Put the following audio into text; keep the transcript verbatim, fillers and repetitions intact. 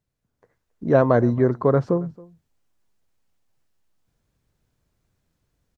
y amarillo el corazón.